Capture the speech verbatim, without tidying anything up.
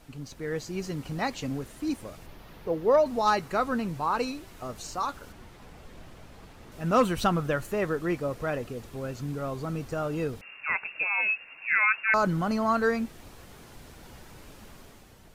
conspiracies in connection with FIFA, the worldwide governing body of soccer. And those are some of their favorite RICO predicates, boys and girls, let me tell you. Fraud and money laundering,